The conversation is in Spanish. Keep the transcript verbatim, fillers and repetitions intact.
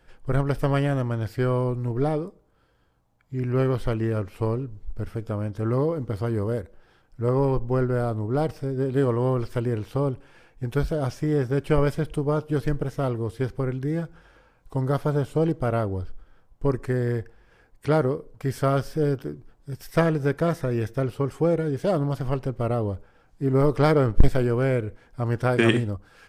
Por ejemplo, esta mañana amaneció nublado y luego salía el sol perfectamente. Luego empezó a llover. Luego vuelve a nublarse, de- digo, luego vuelve a salir el sol. Y entonces así es. De hecho, a veces tú vas, yo siempre salgo, si es por el día, con gafas de sol y paraguas. Porque, claro, quizás eh, te- sales de casa y está el sol fuera y dices, ah, no me hace falta el paraguas. Y luego, claro, empieza a llover a mitad de Sí, camino.